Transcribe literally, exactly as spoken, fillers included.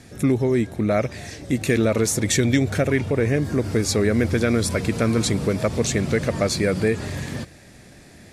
flujo vehicular y que la restricción de un carril, por ejemplo, pues obviamente ya nos está quitando el cincuenta por ciento de capacidad de